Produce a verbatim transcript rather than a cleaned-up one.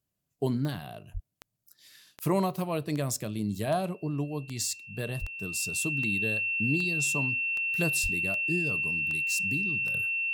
och när. Från att ha varit en ganska linjär och logisk berättelse så blir det mer som plötsliga ögonblicksbilder.